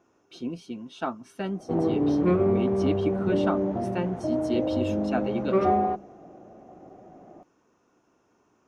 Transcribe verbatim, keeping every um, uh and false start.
平行上三级节蜱为节蜱科上三级节蜱属下的一个种。